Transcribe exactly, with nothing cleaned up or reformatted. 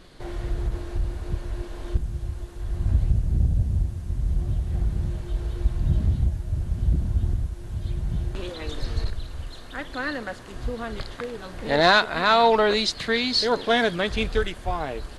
I find there must be two hundred trees. And how, how old are these trees? They were planted in nineteen thirty-five.